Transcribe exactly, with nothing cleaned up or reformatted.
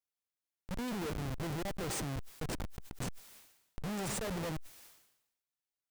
Immediately his leprosy was Jesus said to them,